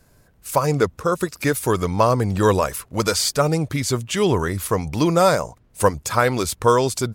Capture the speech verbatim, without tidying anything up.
Find the perfect gift for the mom in your life with a stunning piece of jewelry from Blue Nile. From timeless pearls to